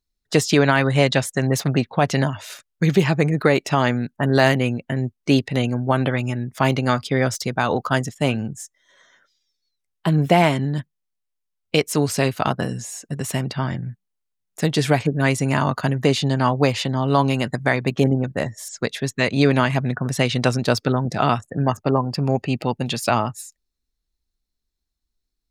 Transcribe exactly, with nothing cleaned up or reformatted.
just you and I were here, Justin, this would be quite enough. We'd be having a great time and learning and deepening and wondering and finding our curiosity about all kinds of things. And then it's also for others at the same time. So just recognizing our kind of vision and our wish and our longing at the very beginning of this, which was that you and I having a conversation doesn't just belong to us, it must belong to more people than just us.